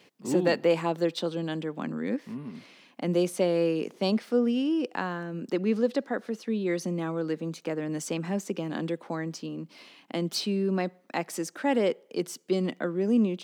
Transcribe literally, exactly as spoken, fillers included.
so Ooh. that they have their children under one roof. Mm. And they say, thankfully, um, that we've lived apart for three years and now we're living together in the same house again under quarantine. And to my ex's credit, it's been a really